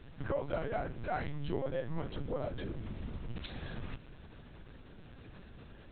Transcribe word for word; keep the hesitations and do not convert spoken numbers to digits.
because I, I, I enjoy that much of what I do.